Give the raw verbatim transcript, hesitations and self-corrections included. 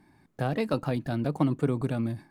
誰が書いたんだこのプログラム。